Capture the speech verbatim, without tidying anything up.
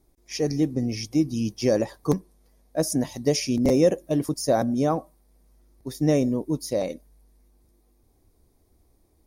Cadli Benjdid yeǧǧa leḥkem ass n ḥdac yennayer alef u tesεemya u tniyen u tesεin.